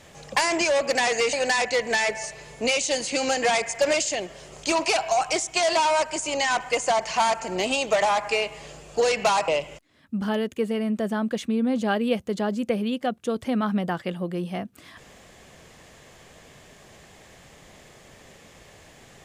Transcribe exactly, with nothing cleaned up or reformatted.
and the organization United Nations Human Rights Commission, क्योंकि इसके अलावा किसी ने आपके साथ हाथ नहीं बढ़ा के कोई बात है। भारत के ज़ेर इंतज़ाम कश्मीर में जारी एहतजाजी तहरीक अब चौथे माह में दाखिल हो गई है।